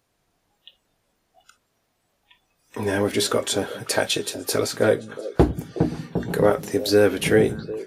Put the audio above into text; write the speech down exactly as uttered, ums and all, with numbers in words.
Now we've just got to attach it to the telescope, go out to the observatory